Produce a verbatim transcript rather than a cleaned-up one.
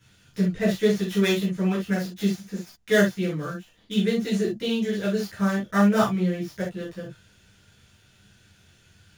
tempestuous situation from which Massachusetts has scarcely emerged, evinces that dangers of this kind are not merely speculative.